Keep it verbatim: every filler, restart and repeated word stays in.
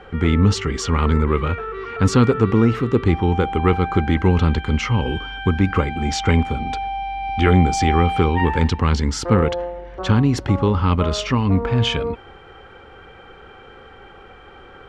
be mystery surrounding the river, and so that the belief of the people that the river could be brought under control would be greatly strengthened. During this era filled with enterprising spirit, Chinese people harbored a strong passion